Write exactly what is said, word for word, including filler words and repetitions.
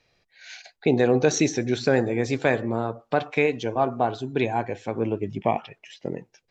Quindi era un tassista giustamente che si ferma, parcheggia, va al bar, si ubriaca e fa quello che gli pare, giustamente.